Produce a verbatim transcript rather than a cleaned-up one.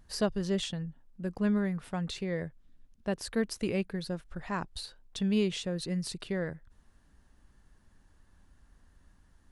Supposition, the glimmering frontier that skirts the acres of perhaps, to me shows insecure.